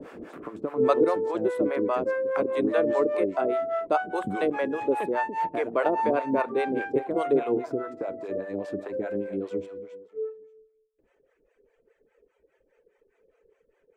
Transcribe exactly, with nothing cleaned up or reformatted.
ਮਗਰੋਂ ਕੁਝ ਸਮੇਂ ਬਾਅਦ ਹਰਜਿੰਦਰ ਮੁੜ ਕੇ ਆਈ ਤਾਂ ਉਸਨੇ ਮੈਨੂੰ ਦੱਸਿਆ ਕਿ ਬੜਾ ਪਿਆਰ ਕਰਦੇ ਨੇ ਇੱਥੋਂ ਦੇ ਲੋਕ।